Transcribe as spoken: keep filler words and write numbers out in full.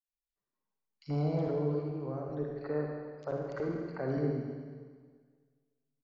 ஏடோழி வாழ்ந்திருக்க பருக்கைக் கல்லில்